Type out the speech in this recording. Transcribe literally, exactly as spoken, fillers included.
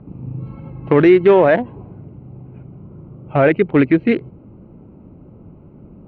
थोड़ी जो है हल्की फुल्की सी